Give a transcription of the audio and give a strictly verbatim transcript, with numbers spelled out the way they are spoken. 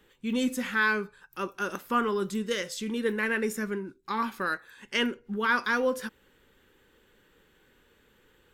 You need to have a, a funnel to do this. You need a nine ninety-seven offer. And while I will tell